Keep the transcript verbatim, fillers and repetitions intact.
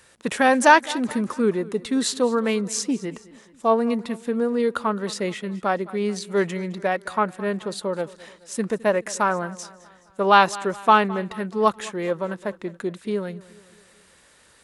The transaction concluded, the two still remained seated, falling into familiar conversation, by degrees verging into that confidential sort of sympathetic silence, the last refinement and luxury of unaffected good feeling.